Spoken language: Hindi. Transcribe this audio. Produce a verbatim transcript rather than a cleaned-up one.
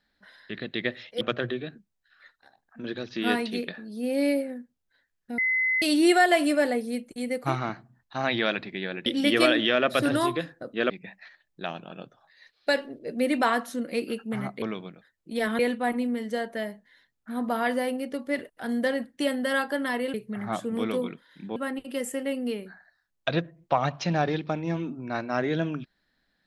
ठीक है ठीक है, ये ए- बता ठीक है। मेरे ख्याल से ये हाँ ये ठीक है। ये हाँ, ये वाला ये वाला ये ये हाँ देखो। हाँ हाँ, ये वाला ठीक है, ये वाला ठीक, ये वाला, लेकिन ये वाला पता है सुनो, ठीक है। ये वाला ठीक है। लाओ लाओ लाओ दो। पर मेरी बात सुनो, ए, एक हाँ मिनट। बोलो बोलो। यहाँ नारियल पानी मिल जाता है, वहां बाहर जाएंगे तो फिर अंदर, इतनी अंदर आकर नारियल, एक मिनट हाँ सुनो बोलो तो, बोलो बोलो। पानी कैसे लेंगे? अरे पांच छह नारियल पानी हम ना, नारियल हम